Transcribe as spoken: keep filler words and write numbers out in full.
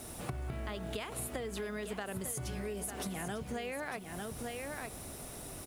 I guess those rumors about a mysterious piano player are piano player are